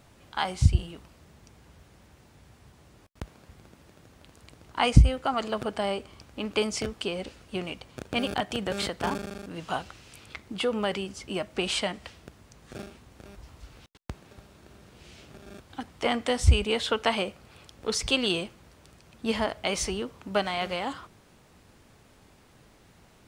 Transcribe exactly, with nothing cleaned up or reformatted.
I C you. I C you का मतलब होता है इंटेंसिव केयर यूनिट, यानी अति दक्षता विभाग। जो मरीज या पेशेंट अत्यंत सीरियस होता है उसके लिए यह आई सी यू बनाया गया।